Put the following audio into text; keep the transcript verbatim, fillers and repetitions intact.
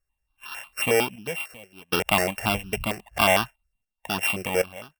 So this variable count has become R for serial name.